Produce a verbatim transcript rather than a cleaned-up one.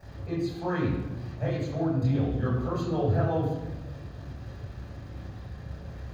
It's free. Hey, it's Gordon Deal, your personal Hello